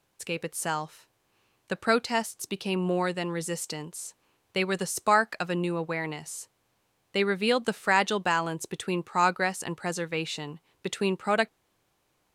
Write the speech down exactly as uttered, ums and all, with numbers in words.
landscape itself. The protests became more than resistance. They were the spark of a new awareness. They revealed the fragile balance between progress and preservation, between product